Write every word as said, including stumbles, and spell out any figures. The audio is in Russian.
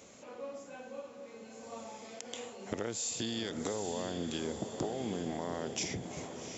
россия голландия полный матч